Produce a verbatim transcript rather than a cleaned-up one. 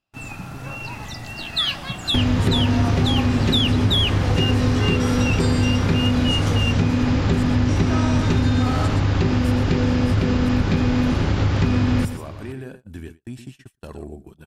апреля две тысячи второго года.